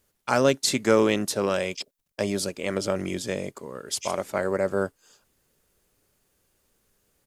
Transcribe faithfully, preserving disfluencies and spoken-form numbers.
I like to go into like, I use like Amazon Music or Spotify or whatever.